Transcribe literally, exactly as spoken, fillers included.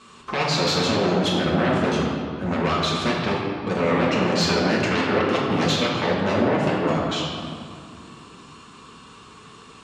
Process has always been metamorphism, and the rocks affected, whether originally sedimentary or igneous, are called metamorphic rocks.